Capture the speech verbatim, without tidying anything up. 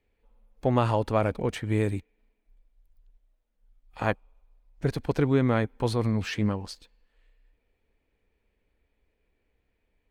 pomáha otvárať oči viery. A preto potrebujeme aj pozornú všímavosť.